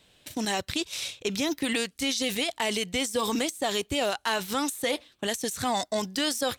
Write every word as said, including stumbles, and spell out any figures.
On a appris eh bien, que le T G V allait désormais s'arrêter à Vincennes. Voilà, ce sera en, en deux heures